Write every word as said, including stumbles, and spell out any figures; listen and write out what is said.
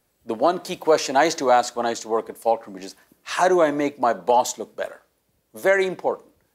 The one key question I used to ask when I used to work at Falconbridge is, how do I make my boss look better? Very important.